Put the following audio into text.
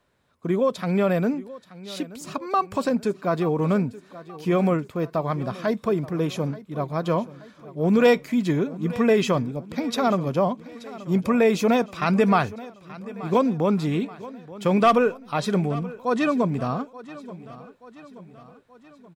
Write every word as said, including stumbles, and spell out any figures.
그리고 작년에는 십삼만 퍼센트까지 오르는 기염을 토했다고 합니다. 하이퍼 인플레이션이라고 하죠. 오늘의 퀴즈, 인플레이션, 이거 팽창하는 거죠. 인플레이션의 반대말, 이건 뭔지 정답을 아시는 분 꺼지는 겁니다.